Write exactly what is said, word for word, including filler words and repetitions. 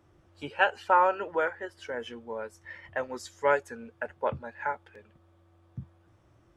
He had found where his treasure was and was frightened at what might happen.